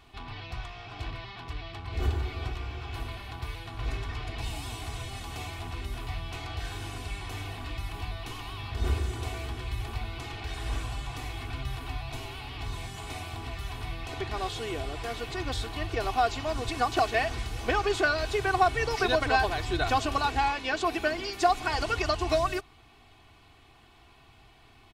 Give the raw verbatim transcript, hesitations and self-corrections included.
被看到视野了，但是这个时间点的话，秦帮主进场挑谁？没有被选了，这边的话被动被迫出来，将顺步拉开，年兽这边一脚踩能不能给到助攻？